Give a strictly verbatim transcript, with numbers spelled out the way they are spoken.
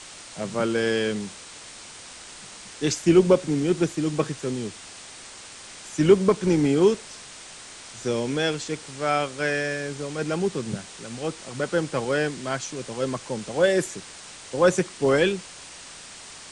אבל יש סילוק בפנימיות וסילוק בחיצוניות. סילוק בפנימיות, זה אומר שכבר זה עומד למות עוד מעט. למרות, הרבה פעמים אתה רואה משהו, אתה רואה מקום, אתה רואה עסק. אתה רואה עסק פועל,